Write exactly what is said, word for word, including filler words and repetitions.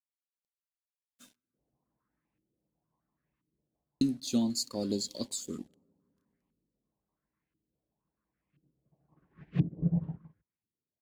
Saint John's College, Oxford.